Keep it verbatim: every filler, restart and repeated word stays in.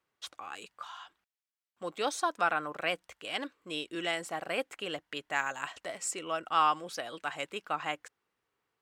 aikaa. Mutta jos sä oot varannut retken, niin yleensä retkille pitää lähteä silloin aamuselta heti kahdeksan.